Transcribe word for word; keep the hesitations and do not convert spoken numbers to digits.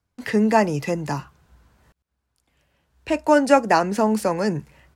근간이 된다. 패권적 남성성은